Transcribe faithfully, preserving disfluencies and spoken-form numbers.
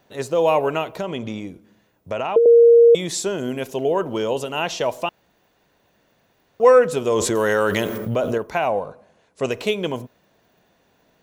as though I were not coming to you. But I will come to you soon, if the Lord wills, and I shall find words of those who are arrogant, but their power. For the kingdom of